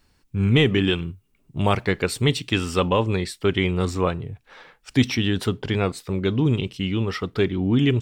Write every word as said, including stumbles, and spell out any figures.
Maybelline – марка косметики с забавной историей названия. В тысяча девятьсот тринадцатом году некий юноша Терри Уильямс